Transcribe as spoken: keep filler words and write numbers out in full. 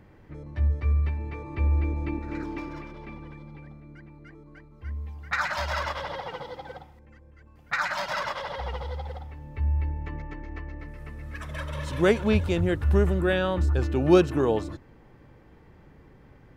It's a great weekend here at the Proving Grounds as the Woods Girls